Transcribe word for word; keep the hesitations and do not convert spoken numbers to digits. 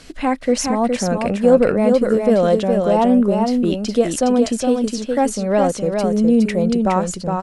She packed her small trunk, and Gilbert ran to the village on glad and winged feet to get someone to take his depressing relative to the noon train to Boston.